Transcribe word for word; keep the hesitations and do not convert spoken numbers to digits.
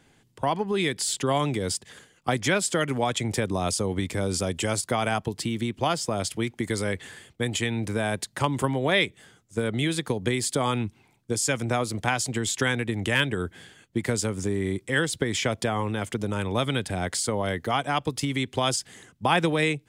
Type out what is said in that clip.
probably its strongest. I just started watching Ted Lasso because I just got Apple T V Plus last week because I mentioned that Come From Away, the musical based on the seven thousand passengers stranded in Gander because of the airspace shutdown after the nine eleven attacks. So I got Apple T V Plus. By the way,